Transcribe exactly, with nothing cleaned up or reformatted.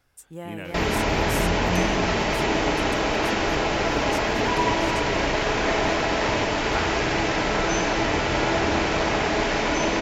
Yeah, you know, yeah.